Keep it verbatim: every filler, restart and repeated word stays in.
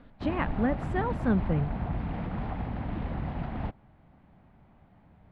Jack, let's sell something.